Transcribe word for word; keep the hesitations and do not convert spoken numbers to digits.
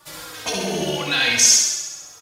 Oh, nice.